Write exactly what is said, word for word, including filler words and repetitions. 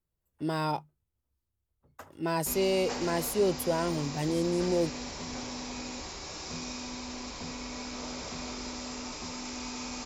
ma si otu ahụ banye n'ime ogige